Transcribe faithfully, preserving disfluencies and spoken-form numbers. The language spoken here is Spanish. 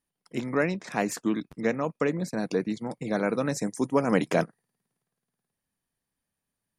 En Granite High School ganó premios en atletismo y galardones en fútbol americano.